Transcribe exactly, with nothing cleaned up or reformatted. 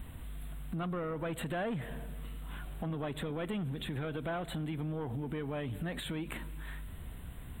A number are away today, on the way to a wedding, which we've heard about, and even more will be away next week.